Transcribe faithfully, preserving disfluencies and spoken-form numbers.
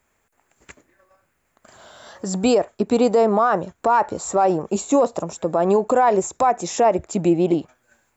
сбер и передай маме папе своим и сестрам чтобы они украли спать и шарик тебе вели